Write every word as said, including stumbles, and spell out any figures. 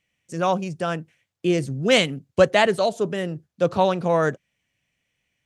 and all he's done is win. But that has also been the calling card